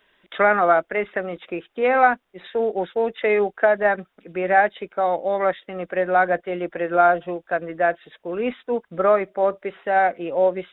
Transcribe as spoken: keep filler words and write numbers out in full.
članova predstavničkih tijela su u slučaju kada birači kao ovlašteni predlagatelji predlažu kandidacijsku listu, broj potpisa i ovisi